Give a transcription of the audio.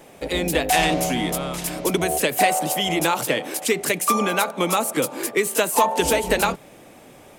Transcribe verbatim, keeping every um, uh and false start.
In der Entry. Und du bist sehr festlich wie die Nacht, ey. Shit, trägst du ne Nackt mit Maske? Ist das optisch echt der Nacht?